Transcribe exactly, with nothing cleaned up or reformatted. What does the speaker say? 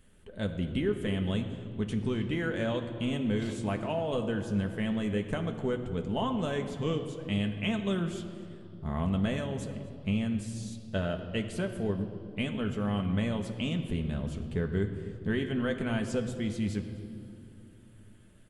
of the deer family, which include deer, elk, and moose. Like all others in their family, they come equipped with long legs, hooves, and antlers are on the males, and uh, except for antlers are on males and females of caribou. They're even recognized subspecies of